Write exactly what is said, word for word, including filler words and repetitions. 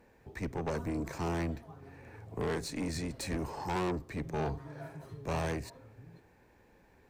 people by being kind, or it's easy to harm people by